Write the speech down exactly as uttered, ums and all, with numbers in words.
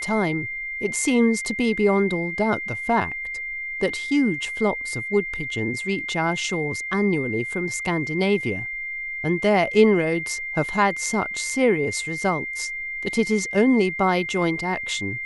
time, it seems to be beyond all doubt the fact that huge flocks of wood pigeons reach our shores annually from Scandinavia, and their inroads have had such serious results that it is only by joint action